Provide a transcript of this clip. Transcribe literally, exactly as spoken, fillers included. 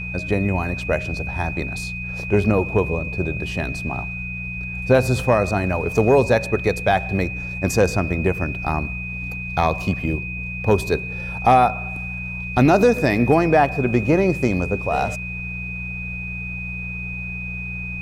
as genuine expressions of happiness. There's no equivalent to the Duchenne smile. So that's as far as I know. If the world's expert gets back to me and says something different, um, I'll keep you posted. Uh, another thing, going back to the beginning theme of the class,